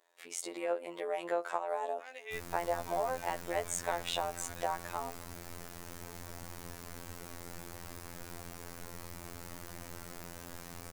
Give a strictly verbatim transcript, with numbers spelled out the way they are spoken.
Free studio in Durango, Colorado. Find out more at red scarf shots dot com.